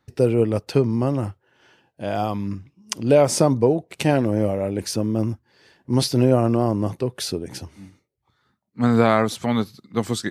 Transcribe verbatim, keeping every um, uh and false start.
rulla tummarna. Um, läsa en bok kan jag nog göra liksom, men jag måste nog göra något annat också liksom. Men det där spondet, de får